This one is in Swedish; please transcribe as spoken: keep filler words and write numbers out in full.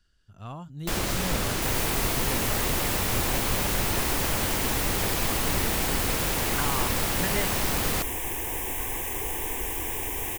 Ja, ni Ja, men det